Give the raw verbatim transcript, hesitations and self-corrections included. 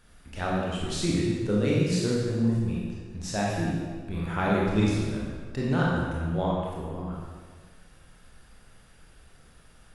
The Calendars were seated. The ladies served them with meat, and Safie, being highly pleased with them, did not let them want for